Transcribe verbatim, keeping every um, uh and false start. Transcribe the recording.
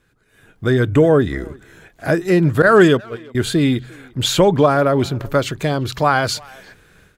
They adore you. Invariably, you see, I'm so glad I was in Professor Cam's class.